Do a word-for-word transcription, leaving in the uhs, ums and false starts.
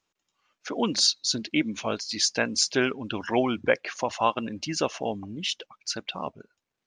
Für uns sind ebenfalls die Standstill- und Rollback-Verfahren in dieser Form nicht akzeptabel.